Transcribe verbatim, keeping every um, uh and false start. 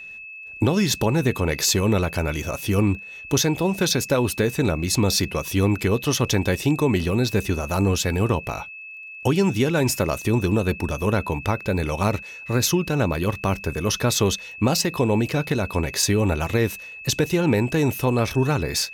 ¿No dispone de conexión a la canalización? Pues entonces está usted en la misma situación que otros ochenta y cinco millones de ciudadanos en Europa. Hoy en día la instalación de una depuradora compacta en el hogar resulta en la mayor parte de los casos más económica que la conexión a la red, especialmente en zonas rurales.